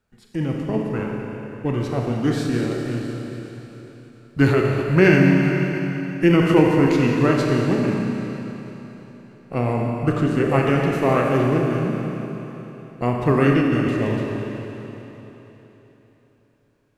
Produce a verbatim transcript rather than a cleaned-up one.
It's inappropriate. What has happened this year is there are men inappropriately dressed as women um, because they identify as women, uh, parading themselves.